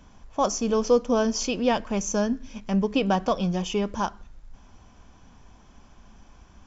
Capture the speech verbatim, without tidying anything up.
Fort Siloso Tours Shipyard Crescent and Bukit Batok Industrial Park